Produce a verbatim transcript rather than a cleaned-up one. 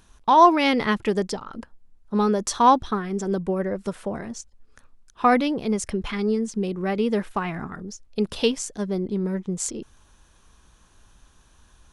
All ran after the dog, among the tall pines on the border of the forest. Harding and his companions made ready their firearms in case of an emergency.